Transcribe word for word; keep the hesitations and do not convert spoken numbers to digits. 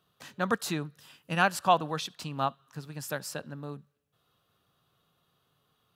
Number two, and I just call the worship team up because we can start setting the mood.